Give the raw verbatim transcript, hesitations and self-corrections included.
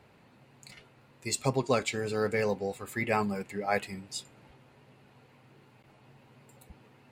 These public lectures are available for free download through iTunes.